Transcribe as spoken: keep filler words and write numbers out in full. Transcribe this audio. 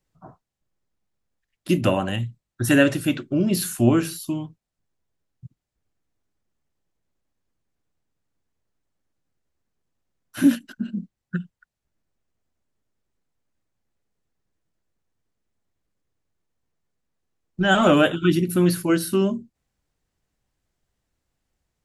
Que dó, né? Você deve ter feito um esforço. Não, eu imagino que foi um esforço.